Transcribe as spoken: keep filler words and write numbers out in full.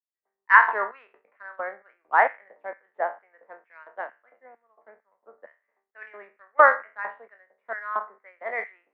After a week, it kind of learns what you like, and it starts adjusting the temperature on its own. It's like your own little personal assistant. So when you leave for work, it's actually going to turn off to save energy